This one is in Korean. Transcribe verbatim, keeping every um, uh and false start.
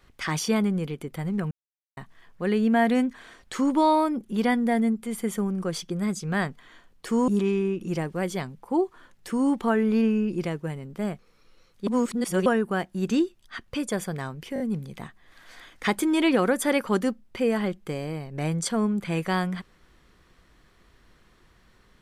다시 하는 일을 뜻하는 명사입니다. 원래 이 말은 두 번 일한다는 뜻에서 온 것이긴 하지만 두 일이라고 하지 않고 두 벌일이라고 하는데 이 부분에서 벌과 일이 합해져서 나온 표현입니다. 같은 일을 여러 차례 거듭해야 할 때 맨 처음 대강